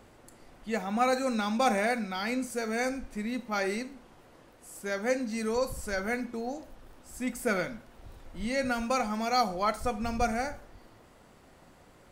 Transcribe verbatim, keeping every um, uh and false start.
कि हमारा जो नंबर है nine seven three five seven zero seven to six seven, ये नंबर हमारा व्हाट्सअप नंबर है।